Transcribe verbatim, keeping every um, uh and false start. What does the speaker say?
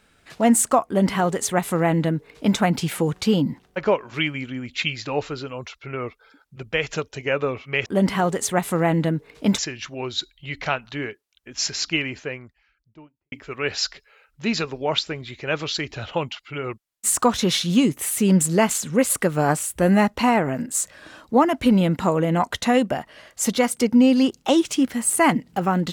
when Scotland held its referendum in twenty fourteen. I got really, really cheesed off as an entrepreneur. The Better Together message held its referendum in message was, you can't do it. It's a scary thing. Don't take the risk. These are the worst things you can ever say to an entrepreneur. Scottish youth seems less risk-averse than their parents. One opinion poll in October suggested nearly eighty percent of under